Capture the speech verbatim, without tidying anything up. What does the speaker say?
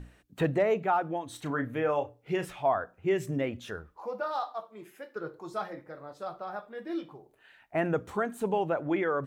Today, God wants to reveal His heart, His nature. खुदा अपनी फितरत को जाहिर करना चाहता है अपने दिल को. And the principle that we are